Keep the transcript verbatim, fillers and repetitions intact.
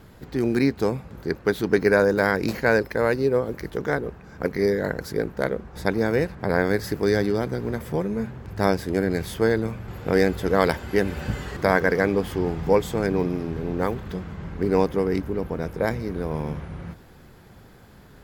Escuché un grito, después supe que era de la hija del caballero al que chocaron, al que accidentaron. Salí a ver, para ver si podía ayudar de alguna forma. Estaba el señor en el suelo, le habían chocado las piernas. Estaba cargando sus bolsos en un, en un auto. Vino otro vehículo por atrás y lo...